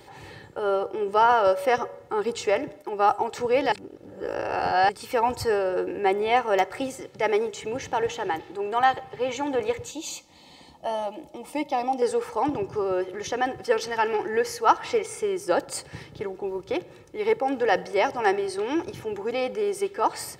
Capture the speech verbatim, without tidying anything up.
Euh, on va faire un rituel, on va entourer la, euh, de différentes euh, manières la prise d'Amanitumush par le chaman. Donc dans la région de l'Irtych, euh, on fait carrément des offrandes. Donc euh, le chaman vient généralement le soir chez ses hôtes qui l'ont convoqué. Ils répandent de la bière dans la maison, ils font brûler des écorces